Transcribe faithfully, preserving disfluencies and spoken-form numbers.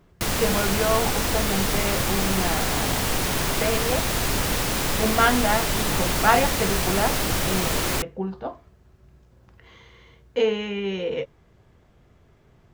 Se volvió justamente una serie, un manga y con varias películas eh, de culto. Eh,